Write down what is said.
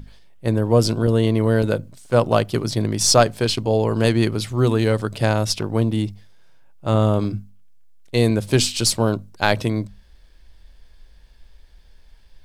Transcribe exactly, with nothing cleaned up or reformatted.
and there wasn't really anywhere that felt like it was going to be sight fishable, or maybe it was really overcast or windy, um, and the fish just weren't acting